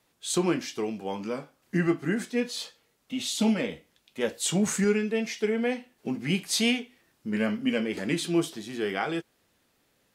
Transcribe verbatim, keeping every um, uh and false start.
Summenstromwandler überprüft jetzt die Summe der zuführenden Ströme und wiegt sie mit einem, mit einem Mechanismus, das ist ja egal,